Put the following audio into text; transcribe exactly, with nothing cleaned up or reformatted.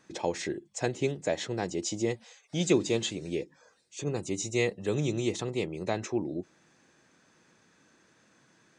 超市、餐厅在圣诞节期间依旧坚持营业，圣诞节期间仍营业商店名单出炉。